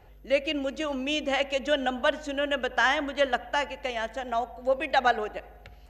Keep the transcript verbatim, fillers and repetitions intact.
लेकिन मुझे उम्मीद है कि जो नंबर इन्होंने बताए, मुझे लगता है कि कहीं अच्छा नौ वो भी डबल हो जाए।